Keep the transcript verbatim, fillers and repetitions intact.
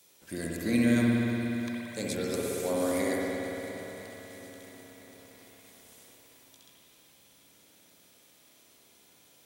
If you're in the green room, things are a little warmer here.